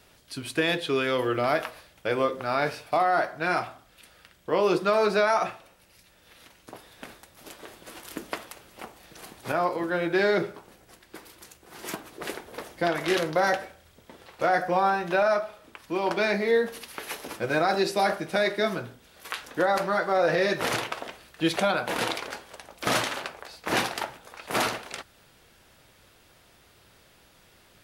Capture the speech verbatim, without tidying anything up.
substantially overnight. They look nice. All right, now roll his nose out. Now what we're going to do, kind of get him back, back lined up a little bit here. And then I just like to take them and grab them right by the head. Just kind of